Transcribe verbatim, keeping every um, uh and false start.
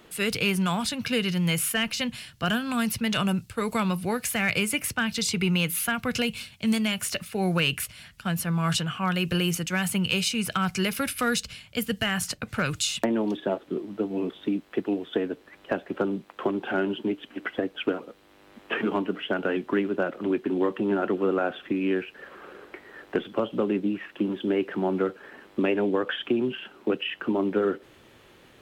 It is not included in this section, but an announcement on a programme of works there is expected to be made separately in the next four weeks. Councillor Martin Harley believes addressing issues at Lifford first is the best approach. I know myself that, that we'll see, people will say that Castlefin Twin Towns needs to be protected. Well, two hundred percent I agree with that, and we've been working on that over the last few years. There's a possibility these schemes may come under minor work schemes, which come under